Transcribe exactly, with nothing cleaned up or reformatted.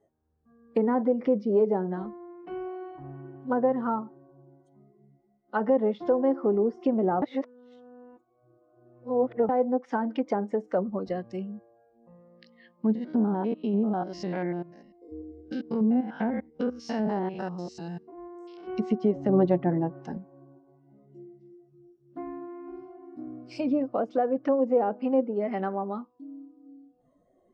बिना दिल के जिए जाना। मगर हाँ, अगर रिश्तों में खुलूस की मिलावट तो शायद नुकसान के चांसेस कम हो जाते हैं। मुझे तुम्हारी बात से तुम्हें हर किसी चीज से मुझे डर लगता है। ये हौसला भी तो मुझे आप ही ने दिया है ना मामा।